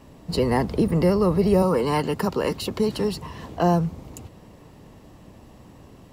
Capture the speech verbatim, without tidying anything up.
And I even did a little video and added a couple of extra pictures. Um,